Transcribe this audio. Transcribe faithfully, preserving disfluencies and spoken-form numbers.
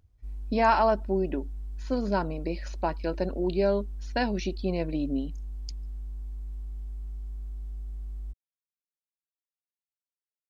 Já ale půjdu, slzami bych splatil ten úděl svého žití nevlídný.